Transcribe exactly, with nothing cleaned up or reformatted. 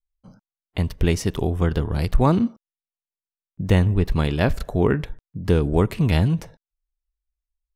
and place it over the right one. Then with my left cord, the working end,